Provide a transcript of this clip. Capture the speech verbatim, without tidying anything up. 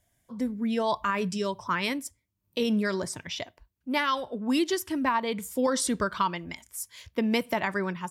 the real ideal clients in your listenership. Now, we just combated four super common myths. The myth that everyone has